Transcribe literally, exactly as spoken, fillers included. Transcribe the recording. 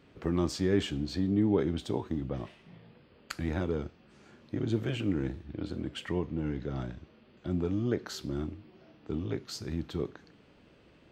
pronunciations, he knew what he was talking about. He had a, he was a visionary. He was an extraordinary guy. And the licks, man, the licks that he took